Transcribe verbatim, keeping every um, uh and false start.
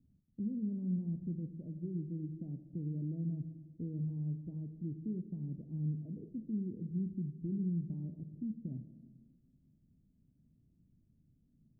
Moving along now to this uh, really, very sad story. A learner who has died through suicide and allegedly due to bullying by a teacher.